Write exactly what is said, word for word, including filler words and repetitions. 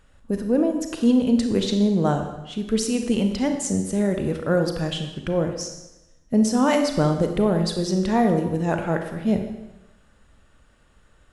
With women's keen intuition in love, she perceived the intense sincerity of Earl's passion for Doris, and saw as well that Doris was entirely without heart for him.